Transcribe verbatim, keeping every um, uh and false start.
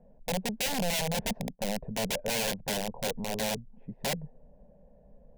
"It is a very magnificent thing to be the Earl of Dorincourt, my lord," she said.